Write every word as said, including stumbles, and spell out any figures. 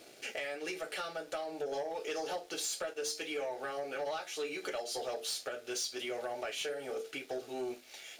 and leave a comment down below. It'll help to spread this video around. Well, actually, you could also help spread this video around by sharing it with people who